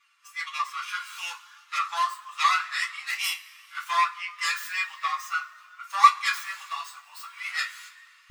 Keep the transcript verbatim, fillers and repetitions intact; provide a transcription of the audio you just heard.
इसके मुतासर शख्स को दरख्वास्त गुजार है ही नहीं, विफाक की कैसे मुतासर विफाक कैसे मुतासर हो सकती है।